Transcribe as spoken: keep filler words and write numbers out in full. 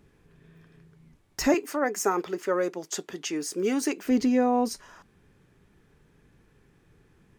Take, for example, if you're able to produce music videos